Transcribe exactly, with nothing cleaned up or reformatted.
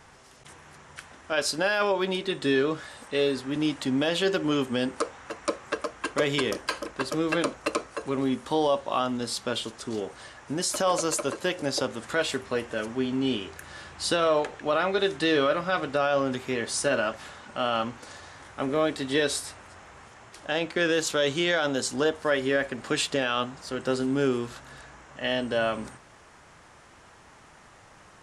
Alright, so now what we need to do is we need to measure the movement right here. This movement when we pull up on this special tool. And this tells us the thickness of the pressure plate that we need. So what I'm going to do, I don't have a dial indicator set up. Um, I'm going to just anchor this right here on this lip right here. I can push down so it doesn't move, and um,